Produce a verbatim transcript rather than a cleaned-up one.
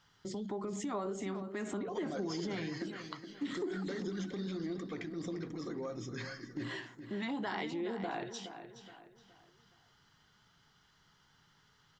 Eu sou um pouco ansiosa, assim, eu fico pensando, e Não, depois, mas gente? eu tenho dez anos de planejamento, pra que pensar no depois agora, sabe? Verdade, verdade.